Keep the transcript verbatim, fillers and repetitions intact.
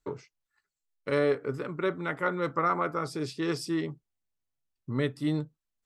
Ε, δεν πρέπει να κάνουμε πράγματα σε σχέση με την